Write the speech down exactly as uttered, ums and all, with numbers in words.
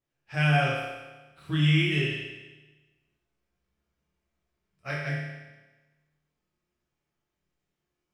have created, I, I